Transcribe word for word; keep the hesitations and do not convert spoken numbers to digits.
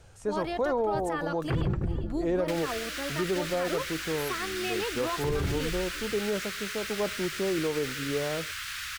त्यसो juego como era como dice comprar cartucho de juego del mundo, tú tenías acceso a tu cartucho y lo vendías